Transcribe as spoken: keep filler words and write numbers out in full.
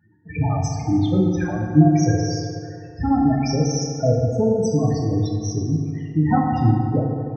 Class control Talent Nexus. Talent Nexus, a performance marketing agency, can help you get